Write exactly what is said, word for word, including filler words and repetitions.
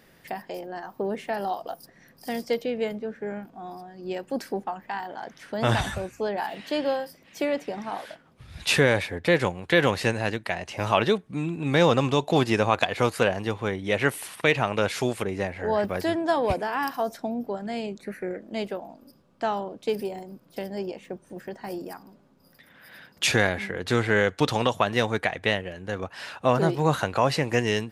晒黑了呀，会不会晒老了？但是在这边就是嗯，也不涂防晒了，纯享受自然，这个其实挺好的。确实，这种这种心态就感觉挺好的，就嗯没有那么多顾忌的话，感受自然就会也是非常的舒服的一件事，是吧？我真的我的爱好从国内就是那种到这边真的也是不是太一样了。确实，就是不同的环境会改变人，对吧？哦，那不对，过很高兴跟您